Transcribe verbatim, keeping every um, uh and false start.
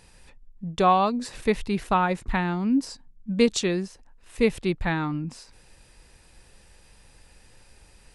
Dogs fifty-five pounds, bitches fifty pounds.